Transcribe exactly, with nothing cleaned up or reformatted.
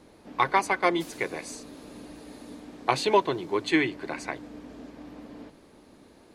赤坂見附です。足元にご注意ください。